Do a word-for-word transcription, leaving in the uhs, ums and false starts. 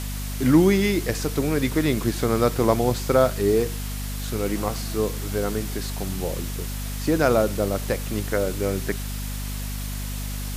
lui è stato uno di quelli in cui sono andato alla mostra e sono rimasto veramente sconvolto, sia dalla, dalla tecnica, dalla tec